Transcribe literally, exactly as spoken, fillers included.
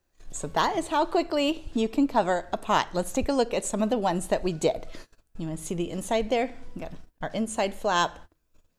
So that is how quickly you can cover a pot. Let's take a look at some of the ones that we did. You want to see the inside there? We got our inside flap,